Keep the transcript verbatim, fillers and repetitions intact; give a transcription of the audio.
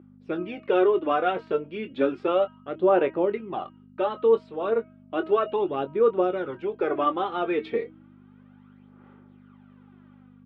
સંગીતકારો દ્વારા સંગીત જલસા અથવા રેકોર્ડિંગમાં કાં તો સ્વર અથવા તો વાદ્યો દ્વારા રજૂ કરવામાં આવે છે।